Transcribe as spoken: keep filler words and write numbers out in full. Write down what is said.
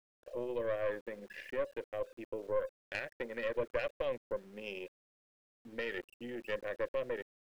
polarizing shift of how people were acting. And it, like that song for me made a huge impact. I thought it made a